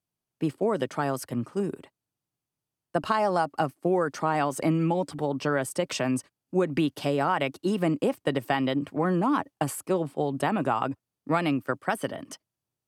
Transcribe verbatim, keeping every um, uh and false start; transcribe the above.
before the trials conclude. The pileup of four trials in multiple jurisdictions would be chaotic even if the defendant were not a skillful demagogue running for president.